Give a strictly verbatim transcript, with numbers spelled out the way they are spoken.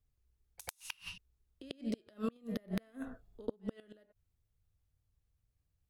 Idi Amin Dada obedo